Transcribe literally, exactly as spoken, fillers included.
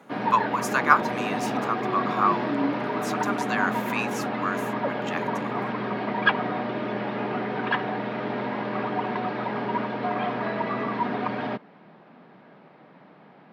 But what stuck out to me is he talked about how sometimes there are faiths worth rejecting.